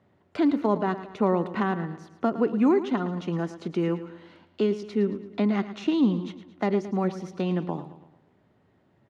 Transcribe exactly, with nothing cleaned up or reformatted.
tend to fall back to our old patterns. But what you're challenging us to do is to enact change that is more sustainable.